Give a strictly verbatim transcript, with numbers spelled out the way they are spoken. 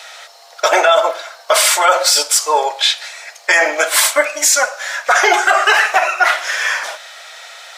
I know, I froze a torch in the freezer.